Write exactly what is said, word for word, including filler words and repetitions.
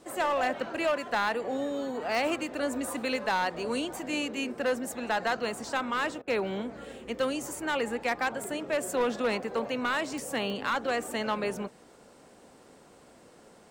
Esse é o alerta prioritário, o R de transmissibilidade, o índice de, de transmissibilidade da doença está mais do que um, então isso sinaliza que a cada cem pessoas doentes, então tem mais de cem adoecendo ao mesmo tempo.